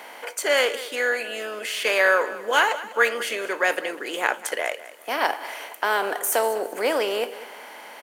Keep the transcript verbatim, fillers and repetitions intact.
To hear you share what brings you to Revenue Rehab today. Yeah, um, so really,